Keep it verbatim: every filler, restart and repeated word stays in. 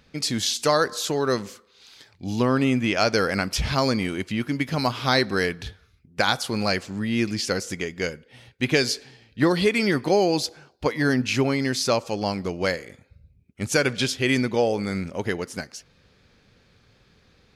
to start sort of learning the other. And I'm telling you, if you can become a hybrid, that's when life really starts to get good, because you're hitting your goals, but you're enjoying yourself along the way instead of just hitting the goal and then, okay, what's next?